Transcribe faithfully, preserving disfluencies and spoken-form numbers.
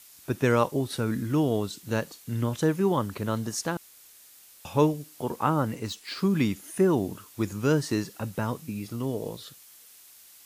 But there are also laws that not everyone can understand. The whole Quran is truly filled with verses about these laws.